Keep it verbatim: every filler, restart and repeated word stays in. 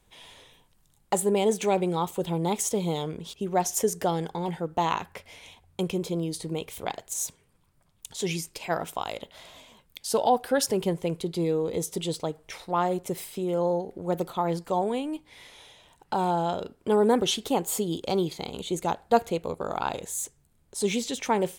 As the man is driving off with her next to him, he rests his gun on her back and continues to make threats. So she's terrified. So all Kirsten can think to do is to just like try to feel where the car is going. Uh, now remember, she can't see anything. She's got duct tape over her eyes. So she's just trying to